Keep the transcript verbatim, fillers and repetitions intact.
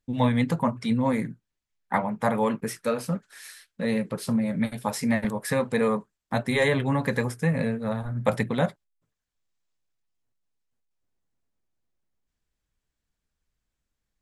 movimiento continuo y aguantar golpes y todo eso. Eh, por eso me, me fascina el boxeo, pero ¿a ti hay alguno que te guste eh, en particular?